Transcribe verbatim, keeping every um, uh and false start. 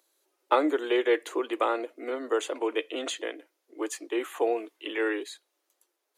Unger later told the band members about the incident, which they found hilarious.